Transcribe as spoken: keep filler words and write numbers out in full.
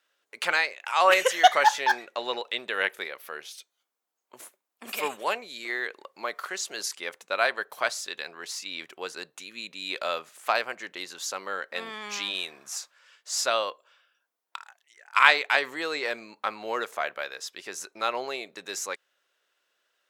Can I, I'll answer your question a little indirectly at first. Okay. For one year, my Christmas gift that I requested and received was a D V D of five hundred Days of Summer and mm. Jeans. So I I really am I'm mortified by this because not only did this like